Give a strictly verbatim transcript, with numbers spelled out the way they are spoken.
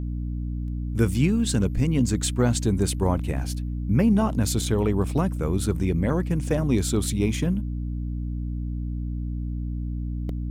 The views and opinions expressed in this broadcast may not necessarily reflect those of the American Family Association